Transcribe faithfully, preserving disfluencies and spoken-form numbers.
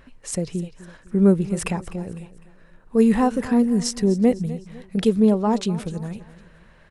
said he, removing his cap politely. "Will you have the kindness to admit me, and give me a lodging for the night?"